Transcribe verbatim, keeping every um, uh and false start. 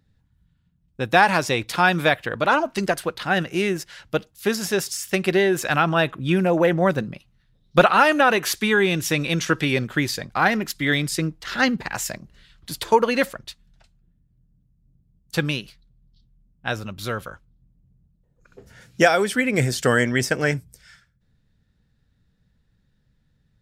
that that has a time vector. But I don't think that's what time is, but physicists think it is, and I'm like, you know way more than me. But I'm not experiencing entropy increasing. I am experiencing time passing, which is totally different to me as an observer. Yeah, I was reading a historian recently